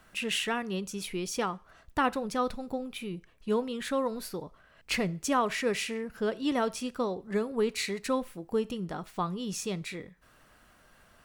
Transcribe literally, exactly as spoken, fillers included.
至十二年级学校、大众交通工具、游民收容所、惩教设施和医疗机构仍维持州府规定的防疫限制。